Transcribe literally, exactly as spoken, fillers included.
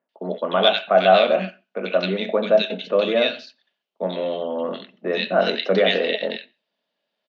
como con malas palabras, pero también cuentan historias como de, ah, de historias de,